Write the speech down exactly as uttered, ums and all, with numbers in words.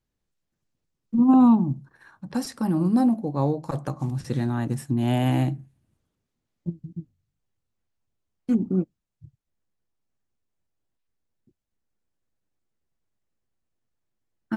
うん。確かに女の子が多かったかもしれないですね。うんうんうん。